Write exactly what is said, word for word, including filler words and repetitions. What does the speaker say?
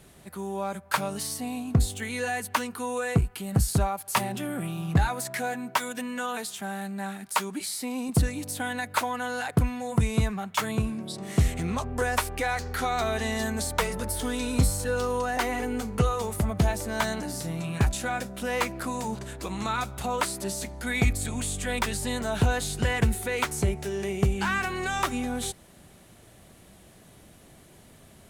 Like a watercolor scene, streetlights blink awake in a soft tangerine. I was cutting through the noise, trying not to be seen, till you turned that corner like a movie in my dreams. And my breath got caught in the space between your silhouette and the glow from a passing limousine. I tried to play it cool, but my pulse disagreed. Two strangers in the hush, letting fate take the lead. I don't know you.